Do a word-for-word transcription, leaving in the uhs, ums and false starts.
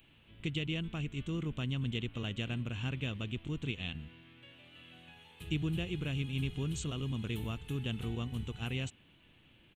Kejadian pahit itu rupanya menjadi pelajaran berharga bagi Putri N. Ibunda Ibrahim ini pun selalu memberi waktu dan ruang untuk Arya